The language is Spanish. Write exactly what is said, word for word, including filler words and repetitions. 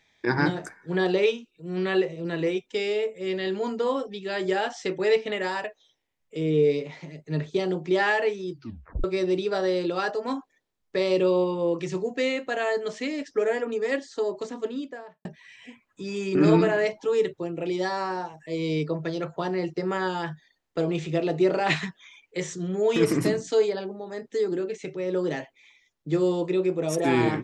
Ajá. No, una ley, una, le- una ley que en el mundo diga ya se puede generar eh, energía nuclear y todo lo que deriva de los átomos, pero que se ocupe para, no sé, explorar el universo, cosas bonitas, y no para Ujú. destruir. Pues en realidad, eh, compañero Juan, el tema para unificar la Tierra es muy extenso y en algún momento yo creo que se puede lograr. Yo creo que por ahora Sí.